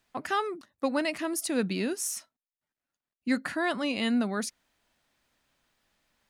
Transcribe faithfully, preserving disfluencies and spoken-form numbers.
outcome. But when it comes to abuse, you're currently in the worst